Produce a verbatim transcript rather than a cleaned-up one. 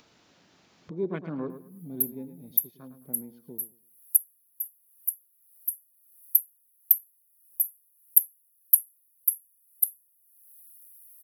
Bukit Panjang Road, Meridian, and Xishan Primary School.